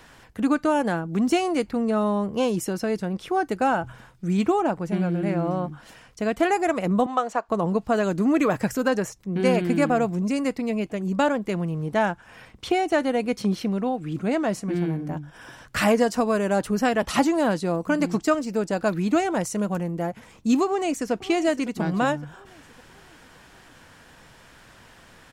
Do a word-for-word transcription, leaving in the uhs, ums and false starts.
그리고 또 하나 문재인 대통령에 있어서의 저는 키워드가 위로라고 생각을 해요. 음. 제가 텔레그램 엠번방 사건 언급하다가 눈물이 왈칵 쏟아졌는데 음. 그게 바로 문재인 대통령이 했던 이 발언 때문입니다. 피해자들에게 진심으로 위로의 말씀을 전한다. 음. 가해자 처벌해라, 조사해라 다 중요하죠. 그런데 음. 국정 지도자가 위로의 말씀을 권한다. 이 부분에 있어서 피해자들이 정말 맞아요.